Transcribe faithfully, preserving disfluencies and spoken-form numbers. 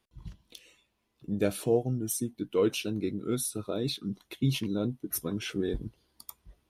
In der Vorrunde siegte Deutschland gegen Österreich und Griechenland bezwang Schweden.